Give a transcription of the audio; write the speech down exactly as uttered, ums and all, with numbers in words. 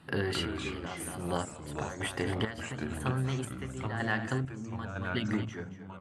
e, şey değil aslında. Müşterinin gerçekten insanın ne istediğiyle alakalı bir manipüle gücü.